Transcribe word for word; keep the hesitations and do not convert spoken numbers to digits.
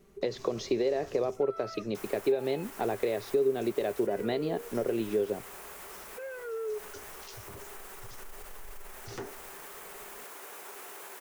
Es considera que va portar significativament a la creació d'una literatura armènia no religiosa.